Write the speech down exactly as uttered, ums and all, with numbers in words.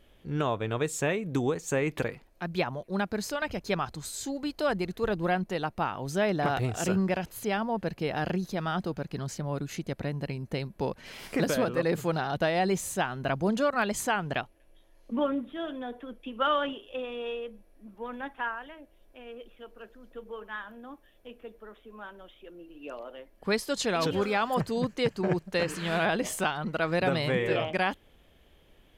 nove nove sei due sei tre. Abbiamo una persona che ha chiamato subito, addirittura durante la pausa, e la ringraziamo perché ha richiamato, perché non siamo riusciti a prendere in tempo che la bello. sua telefonata. È Alessandra. Buongiorno Alessandra. Buongiorno a tutti voi e buon Natale e soprattutto buon anno, e che il prossimo anno sia migliore. Questo ce lo auguriamo tutti e tutte, signora Alessandra, veramente. Grazie.